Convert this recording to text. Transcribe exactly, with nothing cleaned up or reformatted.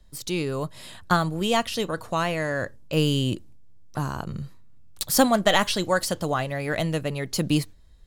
do, um, we actually require a um, someone that actually works at the winery or in the vineyard to be